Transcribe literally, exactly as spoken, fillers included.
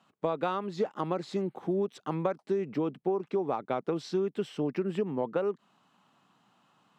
پٲغام زِ امر سنگھ کھوٗژ امبر تہٕ جودھ پوٗر کٮ۪و واقعاتو سۭتۍ تہٕ سونٛچُن زِ مۄغل